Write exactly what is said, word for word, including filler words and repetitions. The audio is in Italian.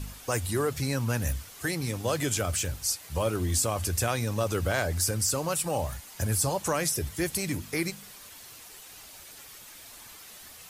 like European linen, premium luggage options, buttery soft Italian leather bags, and so much more. And it's all priced at fifty to eighty